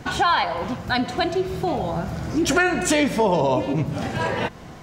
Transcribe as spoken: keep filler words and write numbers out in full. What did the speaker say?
Child, I'm twenty-four. twenty-four?